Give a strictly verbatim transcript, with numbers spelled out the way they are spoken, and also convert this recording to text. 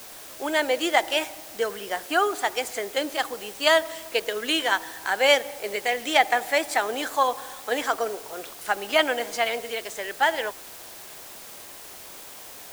Una medida que es de obligación, o sea, que es sentencia judicial que te obliga a ver de tal día, tal fecha, un hijo o una hija con, con familiar, no necesariamente tiene que ser el padre.